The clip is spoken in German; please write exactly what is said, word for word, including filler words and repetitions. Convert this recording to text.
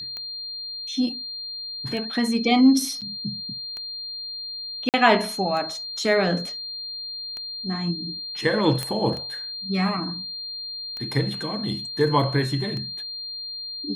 Hi- Der Präsident Gerald Ford. Gerald. Nein. Gerald Ford, Ja. den kenne ich gar nicht. Der war Präsident.